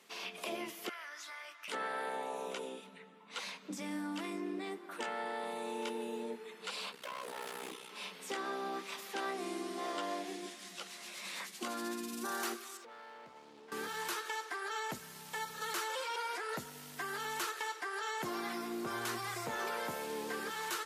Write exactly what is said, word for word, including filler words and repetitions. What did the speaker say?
It feels like I'm doing a crime, but I don't fall in love one more time.